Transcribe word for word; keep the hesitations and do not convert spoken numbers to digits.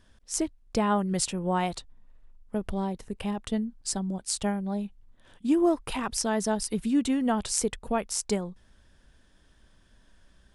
"Sit down, Mister Wyatt," replied the captain, somewhat sternly. "You will capsize us if you do not sit quite still."